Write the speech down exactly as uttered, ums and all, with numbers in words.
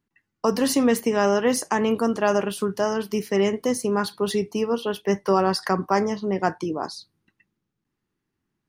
Otros investigadores han encontrado resultados diferentes y más positivos respecto a las campañas negativas.